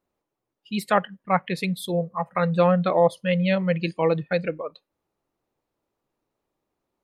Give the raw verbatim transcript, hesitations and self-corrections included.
He started practicing soon after and joined the Osmania Medical College of Hyderabad.